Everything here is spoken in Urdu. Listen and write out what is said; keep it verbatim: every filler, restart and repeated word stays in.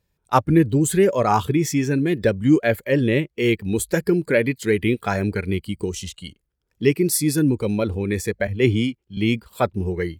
اپنے دوسرے اور آخری سیزن میں ڈبلیو ایف ایل نے ایک مستحکم کریڈٹ ریٹنگ قائم کرنے کی کوشش کی، لیکن سیزن مکمل ہونے سے پہلے ہی لیگ ختم ہو گئی۔